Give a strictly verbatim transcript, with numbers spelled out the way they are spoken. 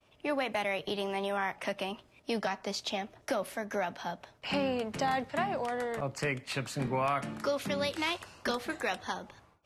You're way better at eating than you are at cooking. You got this, champ. Go for Grubhub. Hey, Dad, could I order... I'll take chips and guac. Go for late night? Go for Grubhub.